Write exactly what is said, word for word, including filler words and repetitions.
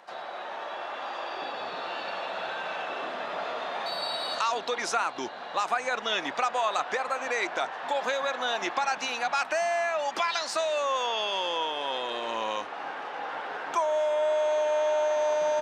Autorizado. Lá vai Hernani para a bola, perna direita. Correu Hernani, paradinha, bateu, balançou.